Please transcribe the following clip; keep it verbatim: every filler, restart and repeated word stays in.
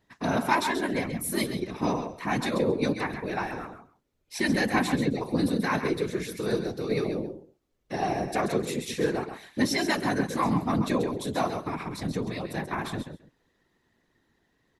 呃，发生了两次以后，他就又改回来了。现在他是那个荤素搭配，就是所有的都有，呃，照着去吃了。那现在他的状况，就我知道的话，好像就没有再发生。